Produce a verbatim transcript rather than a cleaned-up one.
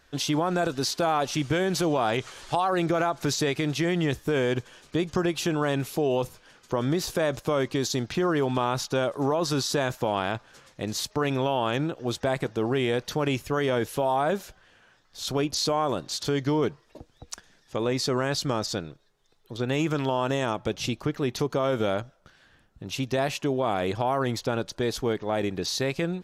And she won that at the start. She burns away. Hiring got up for second. Junior third. Big Prediction ran fourth. From Miss Fab Focus, Imperial Master, Roz's Sapphire, and Spring Line was back at the rear. twenty-three oh five. Sweet Silence, too good for Lisa Rasmussen. It was an even line out, but she quickly took over and she dashed away. Hiring's done its best work late into second.